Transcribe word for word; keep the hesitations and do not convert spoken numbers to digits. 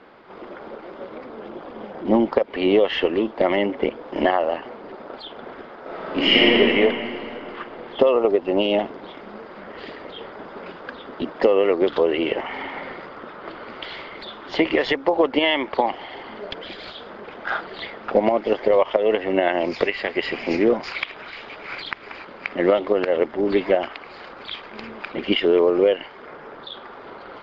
Nunca pidió absolutamente nada. Y siempre dio todo lo que tenía y todo lo que podía. Sé que hace poco tiempo, como otros trabajadores de una empresa que se fundió, el Banco de la República me quiso devolver